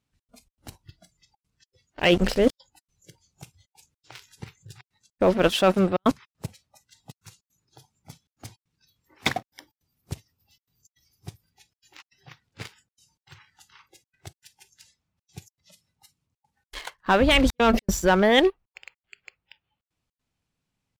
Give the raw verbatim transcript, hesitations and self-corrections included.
Eigentlich. Ich hoffe, das schaffen wir. Habe ich eigentlich jemanden fürs Sammeln?